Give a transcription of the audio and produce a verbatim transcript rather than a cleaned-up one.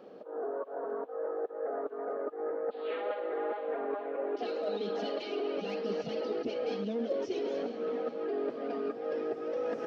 Like a psychopath and lunatic.